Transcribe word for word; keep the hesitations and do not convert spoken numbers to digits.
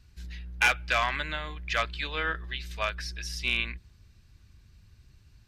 Abdominojugular reflux is seen